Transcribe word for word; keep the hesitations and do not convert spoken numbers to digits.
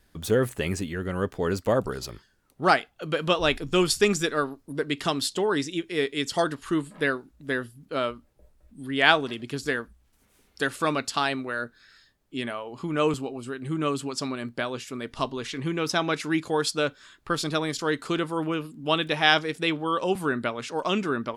observe things that you're going to report as barbarism. Right, but but like those things that are that become stories, it's hard to prove their their uh, reality because they're they're from a time where, you know, who knows what was written, who knows what someone embellished when they published, and who knows how much recourse the person telling a story could have or would have wanted to have if they were over embellished or under embellished.